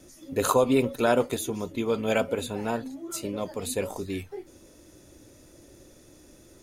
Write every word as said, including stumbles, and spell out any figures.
Dejó bien claro que su motivo no era personal, sino por ser judío.